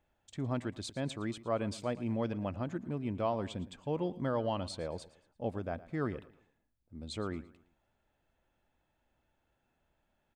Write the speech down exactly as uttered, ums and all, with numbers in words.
two hundred dispensaries brought in slightly more than one hundred million dollars in total marijuana sales over that period. The Missouri